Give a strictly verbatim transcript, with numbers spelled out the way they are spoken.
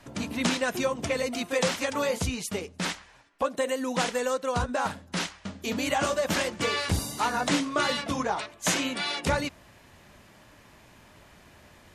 Discriminación, que la indiferencia no existe. Ponte en el lugar del otro, anda, y míralo de frente, a la misma altura, sin calificación.